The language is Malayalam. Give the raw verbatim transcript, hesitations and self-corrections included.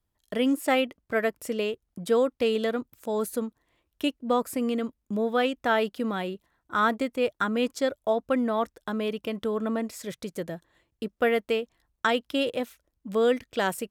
റിംഗ്സൈഡ് പ്രൊഡക്ട്സിലെ ജോ ടെയ്ലറും ഫോസും കിക്ക് ബോക്സിംഗിനും മുവൈ തായിയ്ക്കുമായി ആദ്യത്തെ amateur open north American tournament സൃഷ്ടിച്ചത് ഇപ്പഴത്തെ I K F world classic